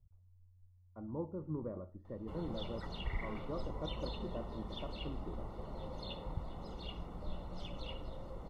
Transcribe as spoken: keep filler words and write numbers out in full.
En moltes novel·les i sèries angleses, el joc ha estat practicat sense cap censura.